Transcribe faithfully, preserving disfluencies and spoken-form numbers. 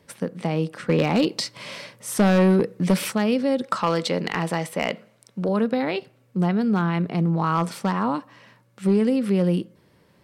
that they create. So the flavored collagen, as I said, waterberry, lemon lime, and wildflower really, really